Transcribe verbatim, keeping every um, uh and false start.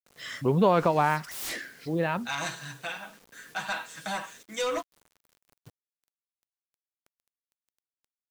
Đúng rồi cậu à, vui lắm. À, à, à, nhiều lúc